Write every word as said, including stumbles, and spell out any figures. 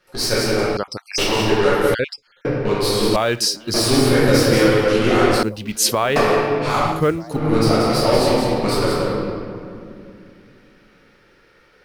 Und sobald es so fällt, dass wir D B zwei haben können, gucken wir uns an, wie es aussieht.